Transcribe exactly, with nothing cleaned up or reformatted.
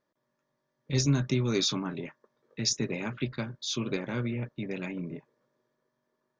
Es nativo de Somalia, este de África, sur de Arabia y de la India.